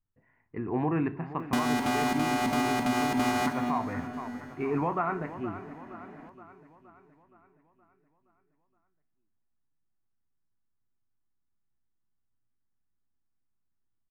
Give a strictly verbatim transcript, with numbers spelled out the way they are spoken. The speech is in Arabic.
الامور اللي بتحصل في بعض الكليات دي حاجه صعبه يعني. إيه الوضع عندك ايه؟